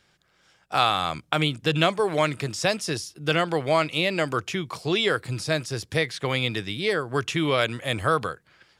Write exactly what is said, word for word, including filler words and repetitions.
Um, I mean, the number one consensus, the number one and number two clear consensus picks going into the year were Tua and, and Herbert.